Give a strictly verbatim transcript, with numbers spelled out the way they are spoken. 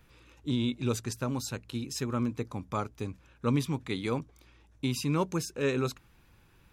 Y los que estamos aquí seguramente comparten lo mismo que yo. Y si no, pues eh, los